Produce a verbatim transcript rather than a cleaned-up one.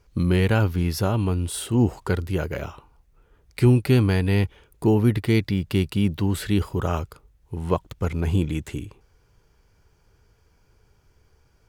میرا ویزا منسوخ کر دیا گیا کیونکہ میں نے کووڈ کے ٹیکے کی دوسری خوراک وقت پر نہیں لی تھی۔